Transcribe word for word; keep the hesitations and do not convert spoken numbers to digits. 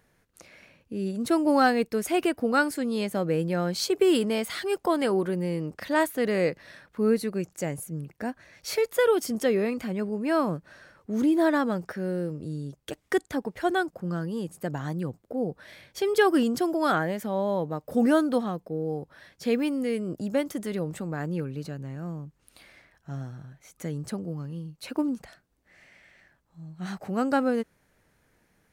이 인천공항이 또 세계 공항 순위에서 매년 십 위 이내 상위권에 오르는 클래스를 보여주고 있지 않습니까? 실제로 진짜 여행 다녀보면 우리나라만큼 이 깨끗하고 편한 공항이 진짜 많이 없고, 심지어 그 인천공항 안에서 막 공연도 하고 재밌는 이벤트들이 엄청 많이 열리잖아요. 아, 진짜 인천공항이 최고입니다. 어, 아, 공항 가면